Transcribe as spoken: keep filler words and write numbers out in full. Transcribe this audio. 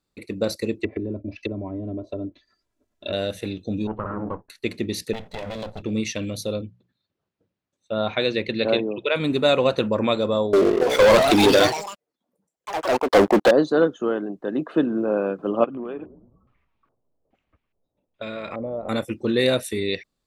تكتب بقى سكريبت يحل لك مشكله معينه مثلا آه، في الكمبيوتر عندك، تكتب سكريبت يعمل لك اوتوميشن مثلا، فحاجه زي كده. لكن ايوه البروجرامنج بقى لغات البرمجه بقى وحوارات كبيره. طب كنت عايز اسالك سؤال، انت ليك في ال في الهاردوير؟ آه، انا انا في الكليه في